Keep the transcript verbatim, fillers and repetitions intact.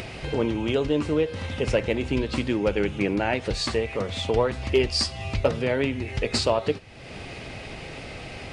When you wield into it, it's like anything that you do, whether it be a knife, a stick, or a sword. It's a very exotic